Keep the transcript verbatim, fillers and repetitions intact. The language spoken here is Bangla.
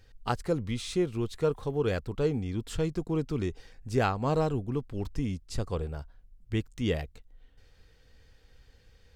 আজকাল বিশ্বের রোজকার খবর এতটাই নিরুৎসাহিত করে তোলে যে আমার আর ওগুলো পড়তে ইচ্ছা করে না। ব্যক্তি এক